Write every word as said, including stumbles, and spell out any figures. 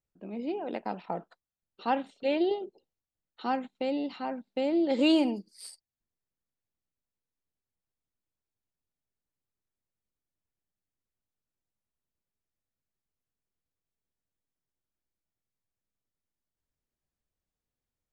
ماشي، اقول لك على الحرف. حرف ال حرف ال حرف الغين.